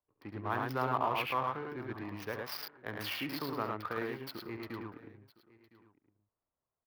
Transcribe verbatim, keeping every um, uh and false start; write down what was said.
Die gemeinsame Aussprache über die sechs Entschließungsanträge zu Äthiopien.